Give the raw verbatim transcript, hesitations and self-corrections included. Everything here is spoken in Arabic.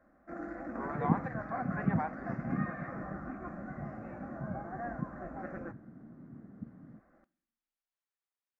لو عندك أسئلة ثانية ابعتلي.